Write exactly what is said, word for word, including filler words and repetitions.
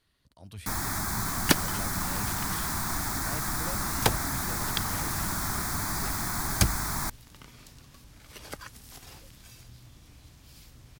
enthousiast